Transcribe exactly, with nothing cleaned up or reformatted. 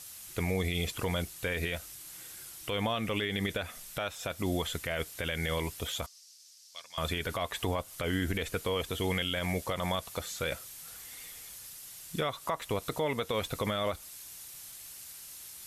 muihin instrumentteihin. Ja toi mandoliini, mitä tässä duossa käyttelen, niin on ollut tuossa varmaan siitä kaksituhattayksitoista suunnilleen mukana matkassa. Ja, ja kaksituhattakolmetoista, kun me alettiin